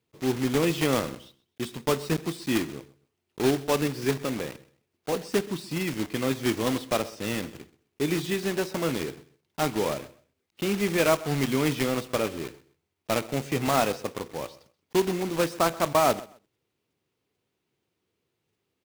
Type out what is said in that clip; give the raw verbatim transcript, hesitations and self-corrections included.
por milhões de anos. Isto pode ser possível. Ou podem dizer também, pode ser possível que nós vivamos para sempre. Eles dizem dessa maneira. Agora, quem viverá por milhões de anos para ver? Para confirmar essa proposta. Todo mundo vai estar acabado.